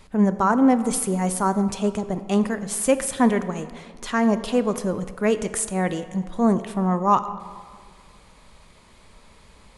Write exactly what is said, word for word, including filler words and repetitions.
From the bottom of the sea I saw them take up an anchor of six hundred weight, tying a cable to it with great dexterity and pulling it from a rock.